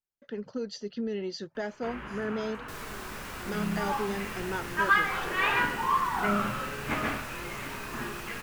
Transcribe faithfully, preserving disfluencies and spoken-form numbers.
includes the communities of Bethel, Mermaid, Mount Albion, and Mount Pleasant.